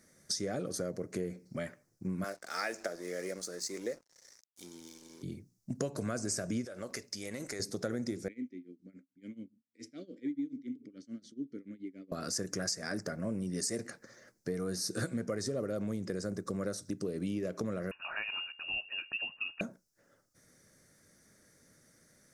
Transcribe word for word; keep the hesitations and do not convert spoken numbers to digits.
social, o sea, porque, bueno, más alta llegaríamos a decirle, y, y un poco más de esa vida, ¿no? Que tienen, que es totalmente diferente. Yo, bueno, yo no he estado, he vivido un tiempo por la zona sur, pero no he llegado a ser clase alta, ¿no? Ni de cerca, pero es, me pareció la verdad muy interesante cómo era su tipo de vida, cómo la